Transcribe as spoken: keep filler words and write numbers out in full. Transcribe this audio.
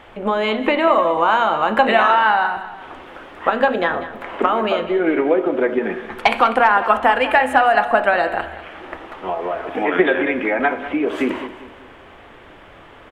Modén, pero va, va encaminado. Va, va encaminado. Vamos bien. ¿El partido de Uruguay contra quién es? Es contra Costa Rica el sábado a las cuatro de la tarde. No, bueno, ese lo tienen que ganar sí o sí.